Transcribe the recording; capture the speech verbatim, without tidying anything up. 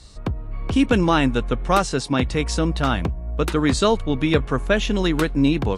Keep in mind that the process might take some time, but the result will be a professionally written ebook